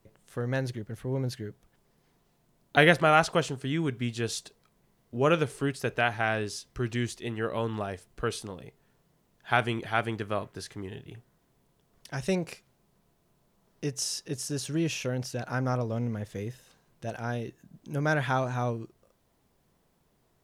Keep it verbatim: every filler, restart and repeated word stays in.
for men's group and for women's group. I guess my last question for you would be just, what are the fruits that that has produced in your own life personally, having having developed this community? I think it's it's this reassurance that I'm not alone in my faith, that I, no matter how how